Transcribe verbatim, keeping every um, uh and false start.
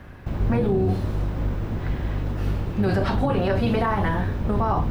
ไม่รู้หนูจะพูดอย่างนี้กับพี่ไม่ได้นะรู้เปล่า